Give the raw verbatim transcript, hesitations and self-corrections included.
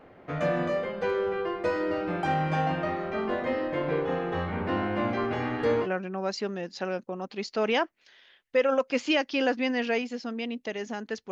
La renovación me salga con otra historia. Pero lo que sí, aquí las bienes raíces son bien interesantes.